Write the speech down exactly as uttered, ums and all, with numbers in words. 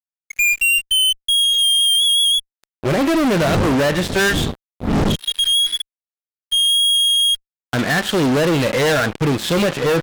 When I get into the upper registers, I'm actually letting the air, I'm putting so much air